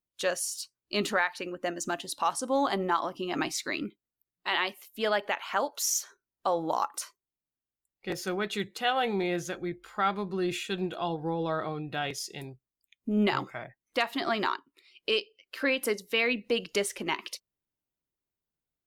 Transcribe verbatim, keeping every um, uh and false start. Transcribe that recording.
just interacting with them as much as possible and not looking at my screen. And I feel like that helps a lot. Okay, so what you're telling me is that we probably shouldn't all roll our own dice in. No, okay. Definitely not. It creates a very big disconnect.